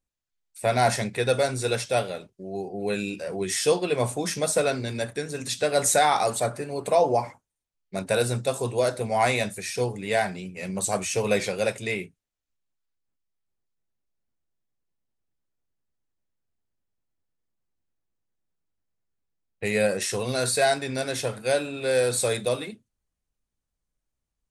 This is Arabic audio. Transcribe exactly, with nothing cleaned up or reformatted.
فانا عشان كده بنزل اشتغل و- وال- والشغل ما فيهوش مثلا انك تنزل تشتغل ساعة او ساعتين وتروح. ما انت لازم تاخد وقت معين في الشغل، يعني يا اما صاحب الشغل هيشغلك ليه؟ هي الشغلانة الأساسية عندي ان انا شغال آه، صيدلي.